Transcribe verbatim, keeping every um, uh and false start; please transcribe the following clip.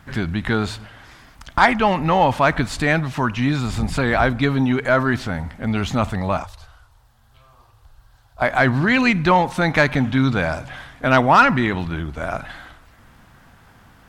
because I don't know if I could stand before Jesus and say, I've given you everything and there's nothing left. I, I really don't think I can do that. And I want to be able to do that.